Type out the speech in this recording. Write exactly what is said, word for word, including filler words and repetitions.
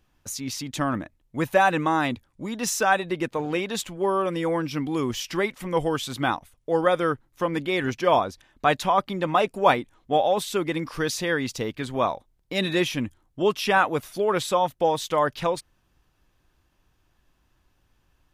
S E C tournament. With that in mind, we decided to get the latest word on the orange and blue straight from the horse's mouth, or rather, from the Gators' jaws, by talking to Mike White while also getting Chris Harry's take as well. In addition, we'll chat with Florida softball star Kelsey